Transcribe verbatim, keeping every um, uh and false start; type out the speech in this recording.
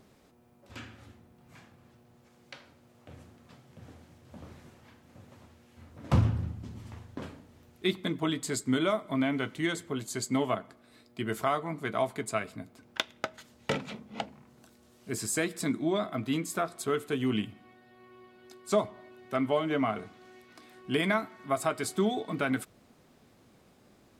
Ich bin Polizist Müller und an der Tür ist Polizist Nowak. Die Befragung wird aufgezeichnet. Es ist sechzehn Uhr am Dienstag, zwölften Juli. So, dann wollen wir mal. Lena, was hattest du und deine